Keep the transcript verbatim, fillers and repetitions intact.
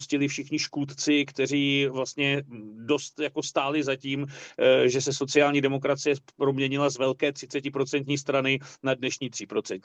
opustili všichni škůdci, kteří vlastně dost jako stáli za tím, že se sociální demokracie proměnila z velké třicetiprocentní strany na dnešní tři procenta.